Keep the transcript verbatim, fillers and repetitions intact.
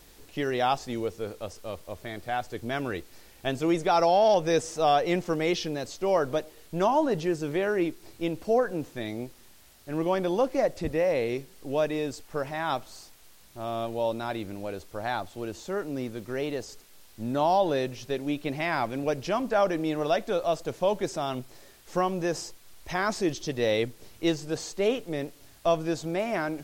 curiosity with a, a, a fantastic memory. And so he's got all this uh, information that's stored. But knowledge is a very important thing. And we're going to look at today what is perhaps, uh, well, not even what is perhaps, what is certainly the greatest knowledge that we can have. And what jumped out at me and what I'd like to, us to focus on from this passage today is the statement of this man